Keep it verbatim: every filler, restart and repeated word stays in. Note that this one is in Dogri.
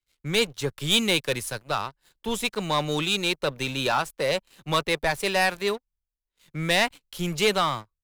में जकीन नेईं करी सकदा तुस इक मामूली नेही तब्दीली आस्तै मते पैसे लै 'रदे ओ। में खिंझे दा आं।